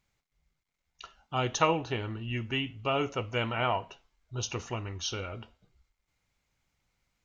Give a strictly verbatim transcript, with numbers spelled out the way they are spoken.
"I told him you beat both of them out," Mister Fleming said.